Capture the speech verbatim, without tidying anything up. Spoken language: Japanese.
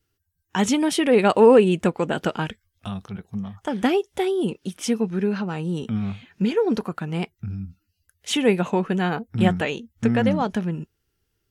味の種類が多いとこだとある。あ、これこんな。ただ大体、いちご、ブルーハワイ、うん、メロンとかかね、うん、種類が豊富な屋台とかでは、うん、多分、